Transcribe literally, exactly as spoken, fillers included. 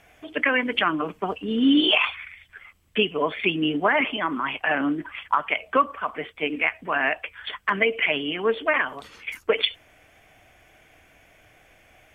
to go in the jungle. I thought, yes, people will see me working on my own. I'll get good publicity and get work, and they pay you as well, which